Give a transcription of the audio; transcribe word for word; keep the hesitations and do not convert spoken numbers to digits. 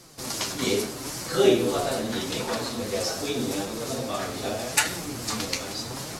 也可以的话，当然也没关系，两个归你啊，跟那个保人比较没有关系。